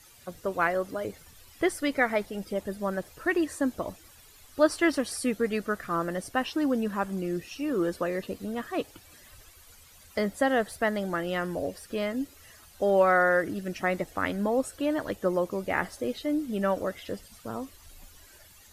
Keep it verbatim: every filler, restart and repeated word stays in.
of the wildlife. This week our hiking tip is one that's pretty simple. Blisters are super duper common, especially when you have new shoes while you're taking a hike. Instead of spending money on moleskin, or even trying to find moleskin at like the local gas station, you know it works just as well?